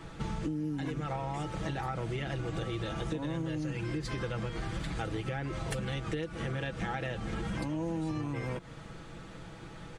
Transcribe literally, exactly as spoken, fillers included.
Hmm. Al-Emirat Al-Arabiyah Al-Muttahida. Itu oh. dalam bahasa Inggris kita dapat artikan United Emirates Arab. Oh.